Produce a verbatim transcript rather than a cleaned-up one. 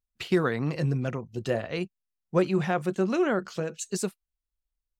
appearing in the middle of the day. What you have with the lunar eclipse is a